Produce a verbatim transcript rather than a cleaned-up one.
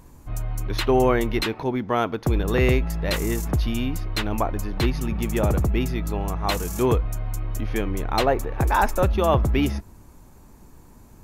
the store and get the Kobe Bryant between the legs. That is the cheese, and I'm about to just basically give y'all the basics on how to do it. You feel me? I like that. I gotta start you off basic.